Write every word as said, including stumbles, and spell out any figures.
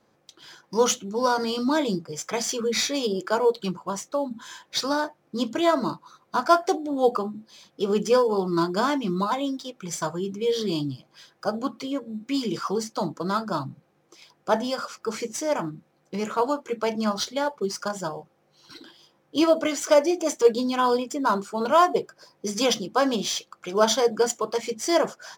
Лошадь Буланы и маленькой, с красивой шеей и коротким хвостом, шла не прямо, а как-то боком и выделывала ногами маленькие плясовые движения, как будто ее били хлыстом по ногам. Подъехав к офицерам, верховой приподнял шляпу и сказал: «Его превосходительство генерал-лейтенант фон Рабек, здешний помещик, приглашает господ офицеров